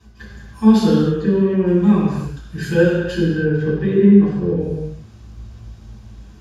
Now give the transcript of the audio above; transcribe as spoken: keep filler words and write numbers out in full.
Also, during the month referred to the forbidding of war.